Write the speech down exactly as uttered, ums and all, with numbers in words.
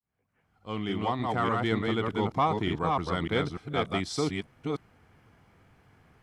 Only one Caribbean political party represented at the Soviet